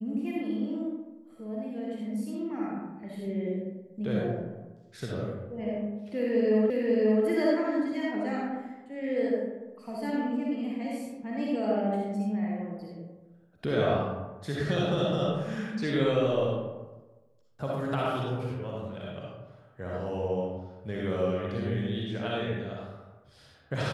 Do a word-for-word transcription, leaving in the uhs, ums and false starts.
林天明和那个陈星嘛，还是那个是的。对对对对，我对对对，我记得他们之间好像就是好像林天明还喜欢那个陈星来着，我记得。对啊，这个这个他不是大学同学吗？他们两个，然后那个林天明一直暗恋他，